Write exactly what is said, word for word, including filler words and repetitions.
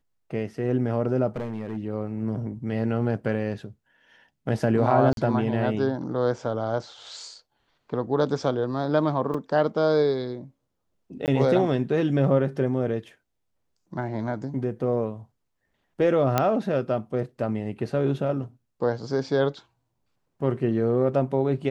que ese es el mejor de la Premier y yo no me, no me esperé eso. Me salió No, Haaland eso también imagínate ahí. lo de Salah. es- Qué locura te salió. el me- La mejor carta de... En O de este la... momento es el mejor extremo derecho Imagínate. de todo. Pero ajá, o sea, ta- pues también hay que saber usarlo. Pues eso sí es cierto. Porque yo tampoco es que